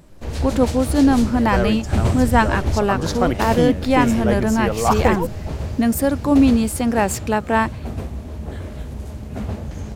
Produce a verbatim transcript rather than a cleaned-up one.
गथ'खौ जोनोम होनानै मोजां आखल आखु आरो गियान होनो रोङाखिसै आं। नोंसोर गमिनि सेंग्रा सिख्लाफ्रा